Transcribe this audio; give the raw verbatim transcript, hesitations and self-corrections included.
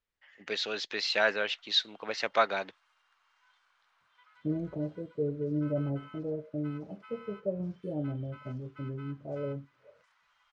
com pessoas especiais, eu acho que isso nunca vai ser apagado. Sim, com certeza, ainda mais quando é com as pessoas que a gente ama, né? Como você mesmo falou.